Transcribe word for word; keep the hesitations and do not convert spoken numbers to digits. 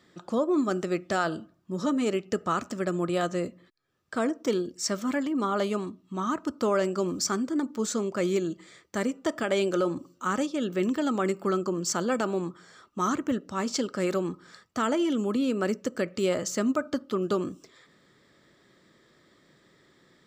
கோபம் வந்துவிட்டால் முகமேறிட்டு பார்த்துவிட முடியாது. கழுத்தில் செவ்வரளி மாலையும் மார்பு தோளெங்கும் சந்தனம் பூசும் கையில் தரித்த கடையங்களும் அறையில் வெண்கல மணிக்குழங்கும் சல்லடமும் மார்பில் பாய்ச்சல் கயிறும் தலையில் முடியை மறித்து கட்டிய செம்பட்டு துண்டும்